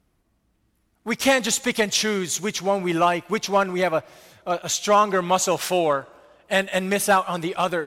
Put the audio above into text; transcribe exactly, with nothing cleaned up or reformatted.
We can't just pick and choose which one we like, which one we have a, a, a stronger muscle for, and, and miss out on the other.